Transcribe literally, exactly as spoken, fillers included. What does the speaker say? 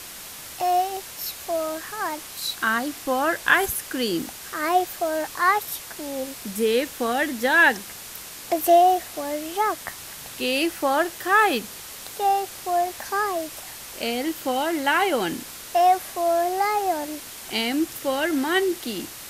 H for heart. I for ice cream. I for ice cream. J for jug. J for jug. K for kite. K for kite. L for lion. L for lion. M for monkey.